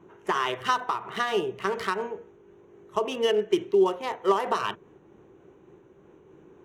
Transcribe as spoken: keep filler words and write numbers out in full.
จ่ายค่าปรับให้ทั้งๆเขามีเงินติดตัวแค่ร้อยบาท